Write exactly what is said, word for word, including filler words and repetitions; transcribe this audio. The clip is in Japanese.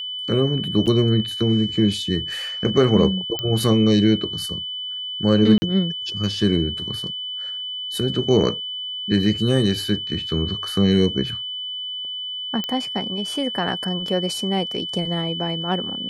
あれは本当どこでもいつでもできるし、やっぱりほら、子うん、供さんがいるとかさ、周りがうん、うん。走るとかさ、そういうところでできないですっていう人もたくさんいるわけじゃん。まあ確かにね、静かな環境でしないといけない場合もあるもん